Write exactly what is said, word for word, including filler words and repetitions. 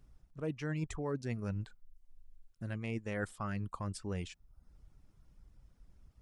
But I journeyed towards England, and I may there find consolation.